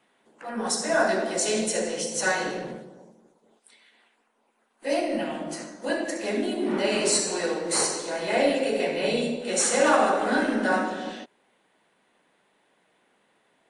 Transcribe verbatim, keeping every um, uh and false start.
kolmas peatükk ja seitseteist salm. Vennad, võtke mind eeskujuks ja jälgige neid, kes elavad nõnda,